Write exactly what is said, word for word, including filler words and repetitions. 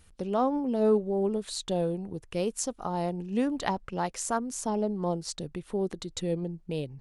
The long, low wall of stone with gates of iron loomed up like some sullen monster before the determined men.